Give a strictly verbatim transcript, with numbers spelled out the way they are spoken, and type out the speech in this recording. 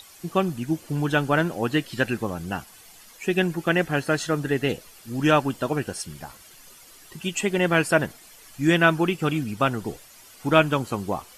링컨 미국 국무장관은 어제 기자들과 만나 최근 북한의 발사 실험들에 대해 우려하고 있다고 밝혔습니다. 특히 최근의 발사는 유엔 안보리 결의 위반으로 불안정성과